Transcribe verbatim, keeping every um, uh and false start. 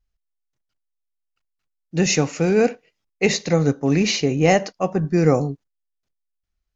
De sjauffeur is troch de polysje heard op it buro.